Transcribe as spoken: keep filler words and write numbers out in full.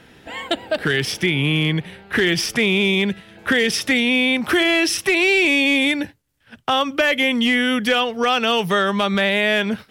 Christine, Christine, Christine, Christine. I'm begging you, don't run over my man.